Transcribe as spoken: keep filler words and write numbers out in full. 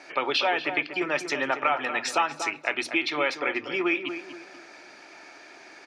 повышает эффективность целенаправленных санкций, обеспечивая справедливый